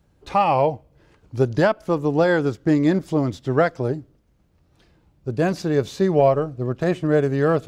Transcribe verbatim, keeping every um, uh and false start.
tau, the depth of the layer that's being influenced directly, the density of seawater, the rotation rate of the Earth